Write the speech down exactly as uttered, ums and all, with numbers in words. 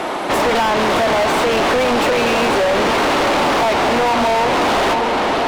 land and I see green trees and like normal